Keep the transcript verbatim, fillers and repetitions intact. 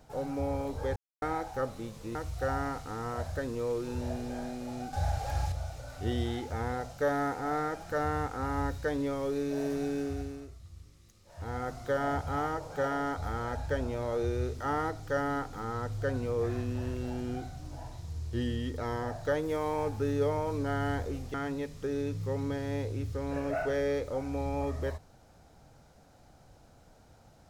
Omo beta kabiji aka akanyo I aka aka akanyo aka aka akanyo aka akanyo I akanyo diona ijanyete kome ison kwe omo beta